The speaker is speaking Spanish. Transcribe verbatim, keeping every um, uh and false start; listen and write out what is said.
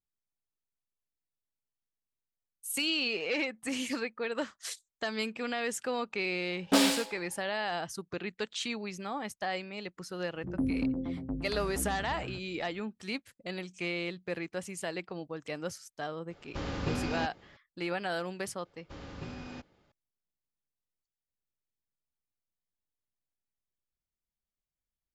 Sí, eh, sí, recuerdo también que una vez como que hizo que besara a su perrito Chiwis, ¿no? Esta Aime le puso de reto que, que lo besara y hay un clip en el que el perrito así sale como volteando asustado de que pues iba, le iban a dar un besote.